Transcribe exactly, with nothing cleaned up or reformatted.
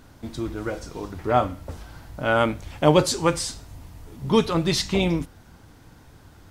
into the red or the brown. Um, and what's what's good on this scheme